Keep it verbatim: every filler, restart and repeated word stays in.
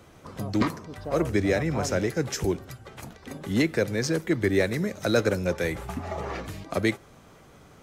दूध और बिरयानी मसाले का झोल, ये करने से आपके बिरयानी में अलग रंगत आएगी। अब एक